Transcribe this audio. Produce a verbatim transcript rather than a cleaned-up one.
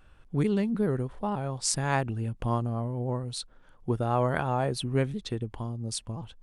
We lingered a while sadly upon our oars, with our eyes riveted upon the spot.